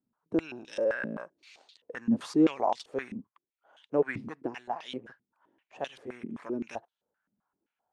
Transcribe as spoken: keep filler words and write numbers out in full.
ال آآ النفسية والعاطفية، اللي هو بيشِد على اللعيبة، مش عارف إيه الكلام ده.